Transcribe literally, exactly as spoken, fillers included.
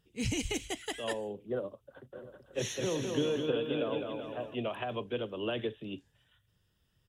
So, you know, it feels good to, you know, you know, you know, have a bit of a legacy